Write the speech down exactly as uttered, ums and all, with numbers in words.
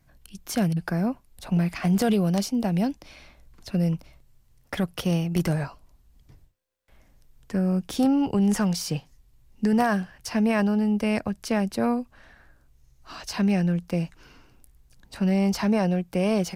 있지 않을까요? 정말 간절히 원하신다면 저는 그렇게 믿어요. 또 김운성씨, 누나 잠이 안 오는데 어찌하죠? 잠이 안 올 때, 저는 잠이 안 올 때